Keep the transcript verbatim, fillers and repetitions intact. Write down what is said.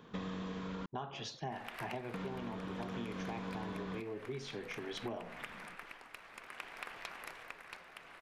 Not just that, I have a feeling I'll be helping you track down your wayward researcher as well.